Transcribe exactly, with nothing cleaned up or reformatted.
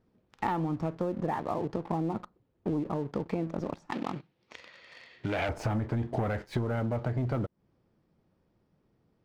elmondható, hogy drága autók vannak új autóként az országban. Lehet számítani korrekcióra ebben a tekintetben?